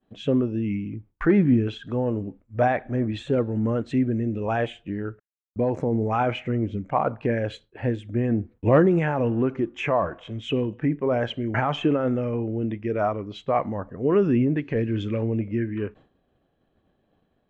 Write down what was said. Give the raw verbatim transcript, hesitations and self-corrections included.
some of the previous, going back maybe several months, even into last year, both on the live streams and podcast, has been learning how to look at charts. And so people ask me, how should I know when to get out of the stock market? One of the indicators that I want to give you